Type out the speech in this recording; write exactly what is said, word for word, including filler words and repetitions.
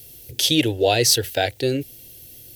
key to why surfactant